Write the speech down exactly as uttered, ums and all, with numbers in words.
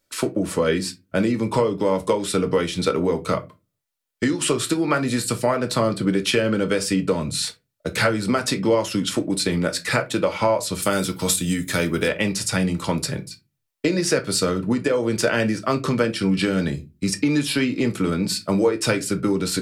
football phrase, and even choreograph goal celebrations at the World Cup. He also still manages to find the time to be the chairman of S E Dons, a charismatic grassroots football team that's captured the hearts of fans across the U K with their entertaining content. In this episode, we delve into Andy's unconventional journey, his industry influence, and what it takes to build a